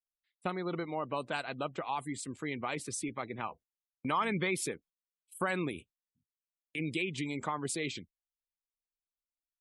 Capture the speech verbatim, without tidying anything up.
Tell me a little bit more about that. I'd love to offer you some free advice to see if I can help. Non-invasive, friendly, engaging in conversation.